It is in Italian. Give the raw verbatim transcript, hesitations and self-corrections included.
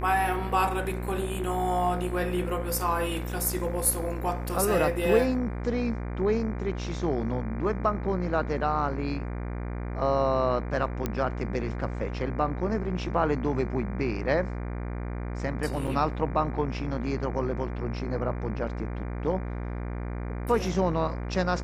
Ma è un bar piccolino, di quelli proprio, sai, il classico posto con quattro allora, sedie. Allora, tu entri, tu entri, ci sono due banconi laterali uh, per appoggiarti e bere il caffè. C'è il bancone principale dove puoi bere, sempre sì. con un altro banconcino dietro con le poltroncine per appoggiarti e tutto. Poi sì. ci sono, c'è una